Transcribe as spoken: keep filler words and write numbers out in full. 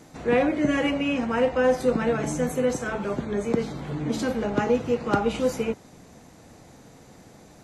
private इदारे में हमारे पास जो हमारे वाइस चांसलर साहब डॉक्टर नजीर अशरफ लंगारी के ख्वाहिशों से